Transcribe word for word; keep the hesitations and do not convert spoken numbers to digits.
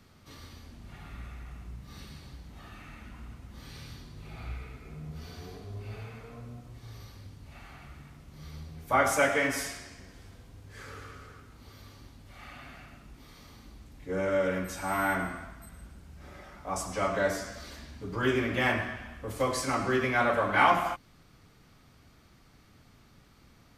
Five seconds. Good, in time. Awesome job, guys. The breathing again. We're focusing on breathing out of our mouth.